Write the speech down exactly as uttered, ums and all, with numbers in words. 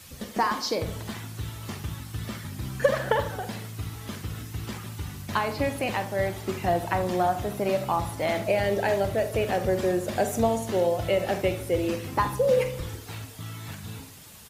Fashion. I chose Saint Edward's because I love the city of Austin. And I love that Saint Edward's is a small school in a big city. That's me.